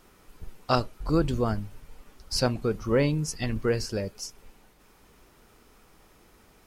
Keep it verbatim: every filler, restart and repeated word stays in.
A good one. Some good rings and bracelets.